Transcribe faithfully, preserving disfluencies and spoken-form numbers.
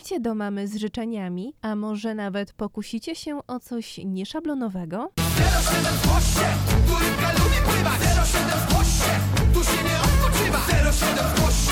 Idźcie do mamy z życzeniami, a może nawet pokusicie się o coś nieszablonowego? zero siedem w poście, tu rybka lubi pływać. zero siedem w poście, tu się nie odpoczywa. zero siedem w poście.